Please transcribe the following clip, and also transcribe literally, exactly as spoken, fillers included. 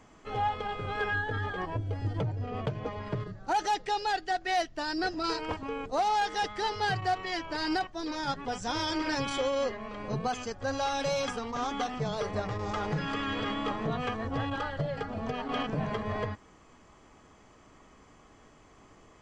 اگا کمر د بیلتان ما او اگا کمر د بیلتان پما پزان رنگ شو او بس تلاړې زما د خیال جهان